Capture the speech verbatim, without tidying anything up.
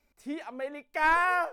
ที่อเมริกา